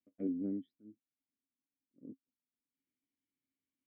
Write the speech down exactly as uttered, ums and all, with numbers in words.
Özlemiştim.